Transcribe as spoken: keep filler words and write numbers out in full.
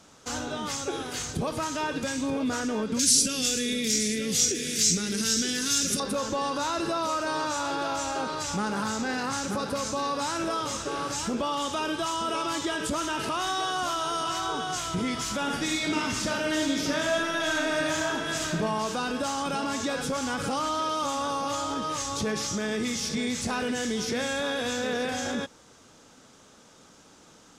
تو فقط بگو منو دوست داری، من همه حرفاتو باور دارم، من همه حرفاتو باور دارم، باور دارم اگر تو نخواه هیچ وقتی محشر نمیشه، باور دارم اگر تو نخواه چشم هیچکی تر نمیشه.